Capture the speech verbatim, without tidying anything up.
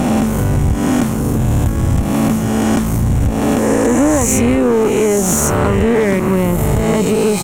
Sue is allured with